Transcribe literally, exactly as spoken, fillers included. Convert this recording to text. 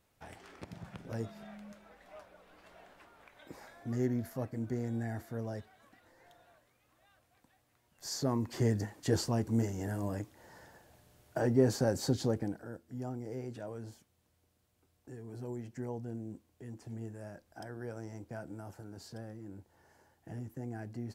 Like, maybe fucking being there for like some kid just like me, you know, like, I guess at such like an young age, I was, it was always drilled in into me that I really ain't got nothing to say, and anything I do